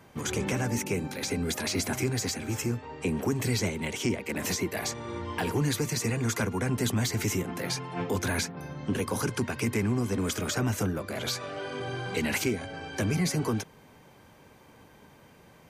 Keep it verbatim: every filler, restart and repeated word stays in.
Que cada vez que entres en nuestras estaciones de servicio, encuentres la energía que necesitas. Algunas veces serán los carburantes más eficientes. Otras, recoger tu paquete en uno de nuestros Amazon Lockers. Energía también es encontrar...